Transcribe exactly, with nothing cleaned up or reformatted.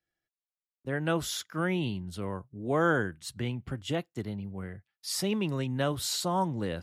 There are no screens or words being projected anywhere, seemingly no song list